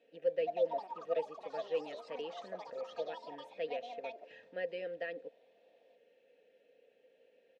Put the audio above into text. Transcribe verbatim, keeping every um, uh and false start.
и водоемов и выразить уважение старейшинам прошлого и настоящего. Мы отдаем дань